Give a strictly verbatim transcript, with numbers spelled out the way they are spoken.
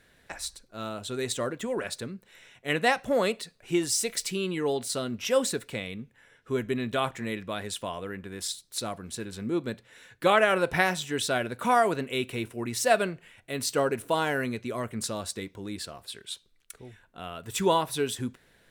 Uh, so they started to arrest him. And at that point, his sixteen-year-old son, Joseph Kane, who had been indoctrinated by his father into this sovereign citizen movement, got out of the passenger side of the car with an A K forty-seven and started firing at the Arkansas State Police officers. Cool. Uh, the two officers who